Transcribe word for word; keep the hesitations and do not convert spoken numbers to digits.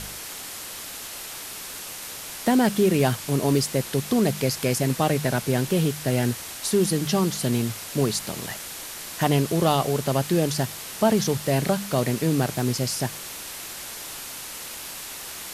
Tämä kirja on omistettu tunnekeskeisen pariterapian kehittäjän Susan Johnsonin muistolle. Hänen uraa uurtava työnsä parisuhteen rakkauden ymmärtämisessä